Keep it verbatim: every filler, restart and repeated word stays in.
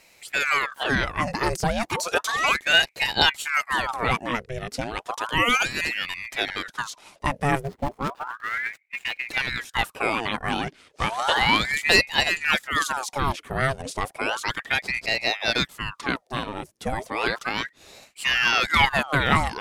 And so you could might be an attempt to because the stuff cool, not really. But this is college career and stuff cool, so I could practically get it for two or three or time. So,